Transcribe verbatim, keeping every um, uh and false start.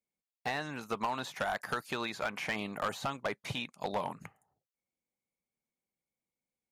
And the bonus track, Hercules Unchained, are sung by Pete alone.